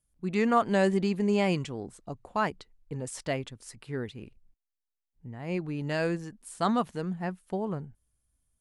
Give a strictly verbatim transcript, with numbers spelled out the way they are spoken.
We do not know that even the angels are quite in a state of security. Nay, we know that some of them have fallen.